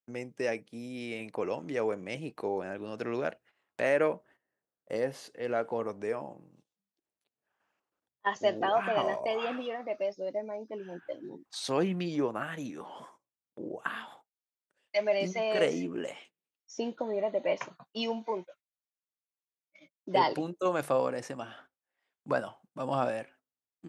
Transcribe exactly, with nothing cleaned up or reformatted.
mente aquí en Colombia o en México o en algún otro lugar, pero es el acordeón. Acertado, te ganaste diez ¡Wow! millones de pesos, eres el más inteligente del mundo. Soy millonario. ¡Wow! Te mereces Increíble. cinco millones de pesos y un punto. El Dale. punto me favorece más. Bueno, vamos a ver.